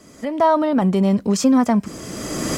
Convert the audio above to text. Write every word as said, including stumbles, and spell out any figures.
아름다움을 만드는 우신 화장품